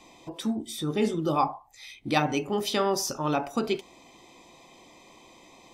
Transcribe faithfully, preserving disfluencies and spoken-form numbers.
tout se résoudra. Gardez confiance en la protection